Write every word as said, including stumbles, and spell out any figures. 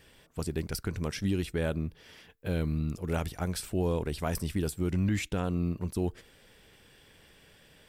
was ihr denkt, das könnte mal schwierig werden, ähm, oder da habe ich Angst vor, oder ich weiß nicht, wie das würde, nüchtern und so.